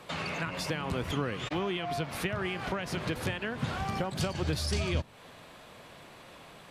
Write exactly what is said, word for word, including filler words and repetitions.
Knocks down the three. Williams, a very impressive defender, comes up with a steal.